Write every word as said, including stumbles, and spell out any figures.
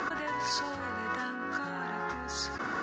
del sole dà ancora più